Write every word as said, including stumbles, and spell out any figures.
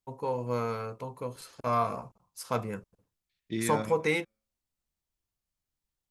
ton corps, euh, ton corps sera, sera bien. Et Sans euh, protéines,